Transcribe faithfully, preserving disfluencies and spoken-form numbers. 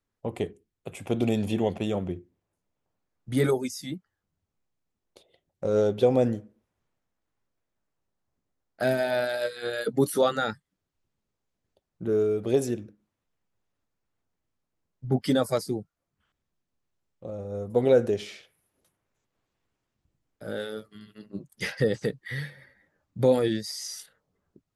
Ok. Tu peux donner une ville ou un pays en B. Biélorussie, Euh, Birmanie. euh, Botswana, Le Brésil. Burkina Faso, Euh, Bangladesh. euh, bon,